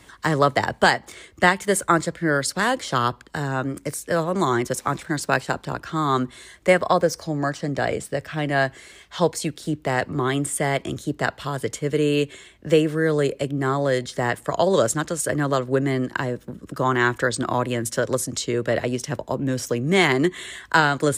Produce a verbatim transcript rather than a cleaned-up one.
I love that. But back to this Entrepreneur Swag Shop. Um, it's online, so it's entrepreneur swag shop dot com. They have all this cool merchandise that kind of helps you keep that mindset and keep that positivity. They really acknowledge that for all of us, not just, I know a lot of women I've gone after as an audience to listen to, but I used to have all, mostly men uh, listen